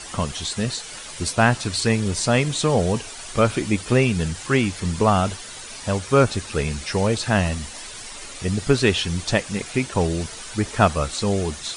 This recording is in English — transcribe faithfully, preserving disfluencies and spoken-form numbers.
consciousness was that of seeing the same sword, perfectly clean and free from blood, held vertically in Troy's hand, in the position technically called recover swords.